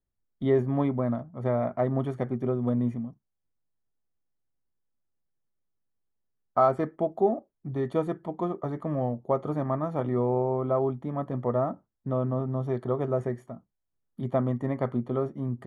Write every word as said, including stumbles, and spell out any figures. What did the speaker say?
Y es muy buena, o sea, hay muchos capítulos buenísimos. Hace poco, de hecho hace poco, hace como cuatro semanas salió la última temporada, no, no, no sé, creo que es la sexta. Y también tiene capítulos increíbles.